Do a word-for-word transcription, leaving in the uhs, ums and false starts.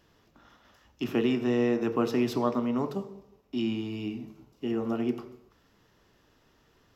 y feliz de, de poder seguir sumando minutos y, y ayudando al equipo.